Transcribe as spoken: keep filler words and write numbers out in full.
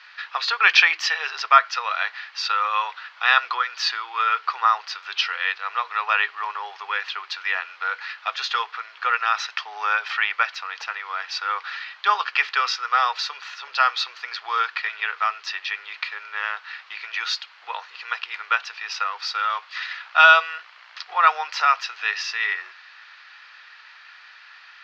I'm still going to treat it as a back to lay, so I am going to uh, come out of the trade. I'm not going to let it run all the way through to the end, but I've just opened, got a nice little uh, free bet on it anyway. So don't look a gift horse in the mouth. Some sometimes some things work in your advantage, and you can uh, you can just well you can make it even better for yourself. So um, what I want out of this is.